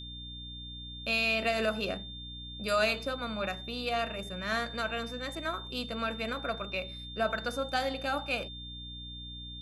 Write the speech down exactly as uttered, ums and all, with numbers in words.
Eh, radiología. Yo he hecho mamografía, resonancia, no, resonancia no, y tomografía no, pero porque los aparatos son tan delicados que